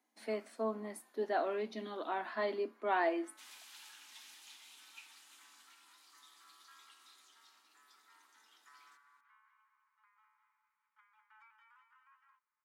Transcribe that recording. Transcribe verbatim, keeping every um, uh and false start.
faithfulness to the original are highly prized.